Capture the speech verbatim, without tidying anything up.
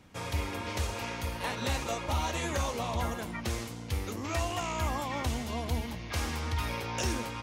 and let the party roll on.